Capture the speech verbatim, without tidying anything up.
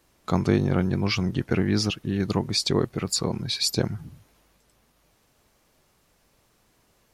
Контейнеру не нужен гипервизор и ядро гостевой операционной системы